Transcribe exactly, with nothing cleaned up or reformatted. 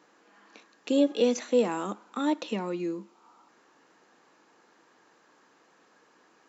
Give it here, I tell you.